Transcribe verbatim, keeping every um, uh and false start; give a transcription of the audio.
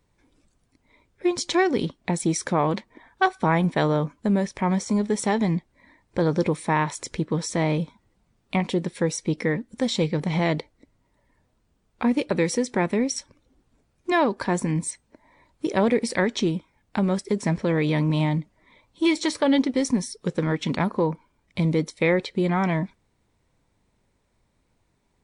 Prince Charlie, as he's called, a fine fellow, the most promising of the seven, but a little fast, people say," answered the first speaker, with a shake of the head. "Are the others his brothers?" "No, cousins. The elder is Archie, a most exemplary young man. He has just gone into business with a merchant uncle, and bids fair to be an honor."